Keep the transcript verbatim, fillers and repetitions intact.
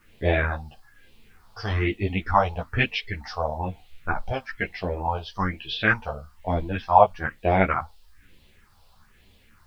and create any kind of pitch control, that pitch control is going to center on this object data.